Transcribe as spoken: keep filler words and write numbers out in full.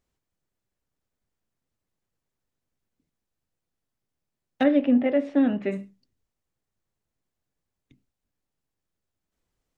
Oye, qué interesante.